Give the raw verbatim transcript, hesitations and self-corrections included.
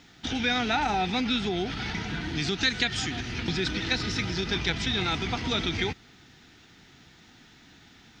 Trouvé un là à vingt-deux euros, des hôtels capsules. Je vous expliquerai ce que c'est que des hôtels capsules, il y en a un peu partout à Tokyo.